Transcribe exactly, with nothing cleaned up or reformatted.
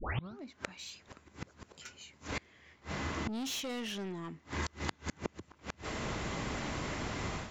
Ой, спасибо. Нищая жена.